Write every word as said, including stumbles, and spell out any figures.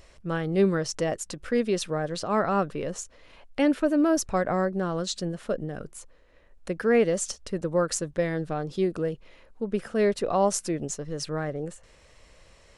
My numerous debts to previous writers are obvious, and for the most part are acknowledged in the footnotes. The greatest, to the works of Baron von Hughley, will be clear to all students of his writings.